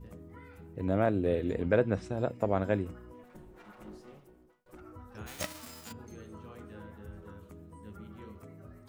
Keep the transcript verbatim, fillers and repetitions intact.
انما البلد نفسها لا طبعا غاليه.